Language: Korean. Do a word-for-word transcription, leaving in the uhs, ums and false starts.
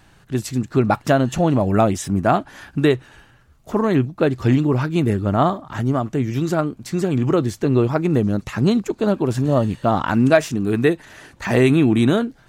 그래서 지금 그걸 막자는 청원이 막 올라와 있습니다. 근데 코로나십구까지 걸린 걸로 확인되거나 아니면 아무튼 유증상 증상 일부라도 있었던 걸 확인되면 당연히 쫓겨날 거로 생각하니까 안 가시는 거예요. 근데 다행히 우리는